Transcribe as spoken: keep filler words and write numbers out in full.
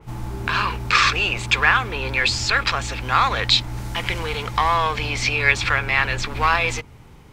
Oh, please, drown me in your surplus of knowledge. I've been waiting all these years for a man as wise